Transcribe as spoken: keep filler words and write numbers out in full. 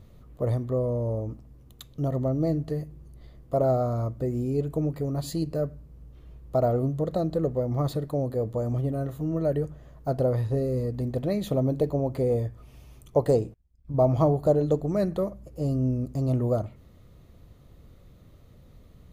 Por ejemplo, normalmente para pedir como que una cita para algo importante lo podemos hacer como que podemos llenar el formulario a través de, de internet y solamente como que, ok, vamos a buscar el documento en, en el lugar.